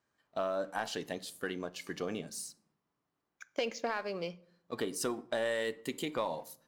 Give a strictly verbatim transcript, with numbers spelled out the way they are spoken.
Uh, Ashley, thanks very much for joining us. Thanks for having me. Okay, so uh, to kick off,